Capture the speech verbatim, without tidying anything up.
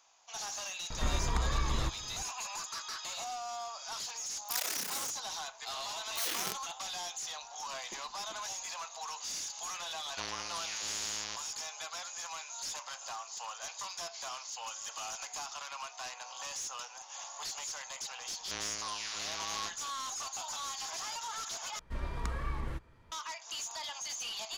Nakaka-relate ka sa mga ganitong awitin. Uh, actually, para, para sa lahat, di ba? Oh, para, okay. naman, para naman balance yung buhay, di ba? Para naman hindi naman puro, puro na lang, ano, puro naman maganda. Meron din naman, siyempre, downfall. And from that downfall, di ba, nagkakaroon naman tayo ng lesson which makes our next relationship strong. Kaya mga words of... Mga artista lang si Zia.